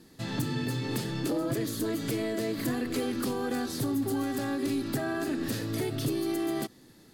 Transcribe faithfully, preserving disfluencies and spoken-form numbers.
Por eso hay que dejar que el corazón pueda gritar.